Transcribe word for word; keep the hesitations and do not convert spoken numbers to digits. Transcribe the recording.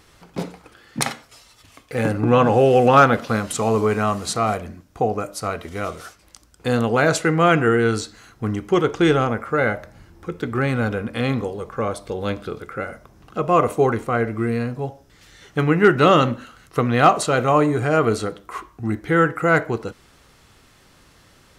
and run a whole line of clamps all the way down the side and pull that side together. And the last reminder is, when you put a cleat on a crack, put the grain at an angle across the length of the crack, about a forty-five degree angle. And when you're done, from the outside all you have is a repaired crack with a